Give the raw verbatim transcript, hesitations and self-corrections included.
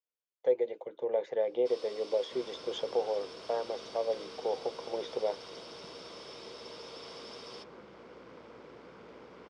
Tegelikult tuleks reageerida juba süüdistuse puhul, vähemalt avaliku hukkamõistuga.